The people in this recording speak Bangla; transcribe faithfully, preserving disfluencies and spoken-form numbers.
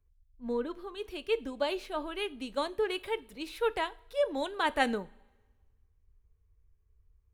মরুভূমি থেকে দুবাই শহরের দিগন্তরেখার দৃশ্যটা কি মন মাতানো!